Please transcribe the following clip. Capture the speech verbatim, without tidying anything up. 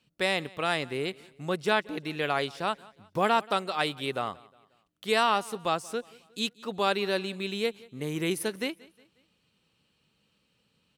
भैन-भ्राएं दे मझाटे दी लड़ाई शा बड़ा तंग आई गेदा आं। क्या अस बस्स इक बारी रली-मिलियै नेईं रेही सकदे?